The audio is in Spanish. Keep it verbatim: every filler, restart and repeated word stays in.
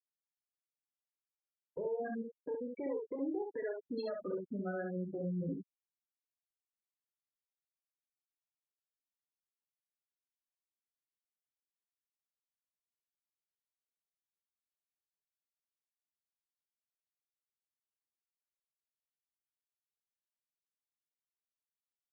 Um, pues es que depende, pero sí aproximadamente un mes.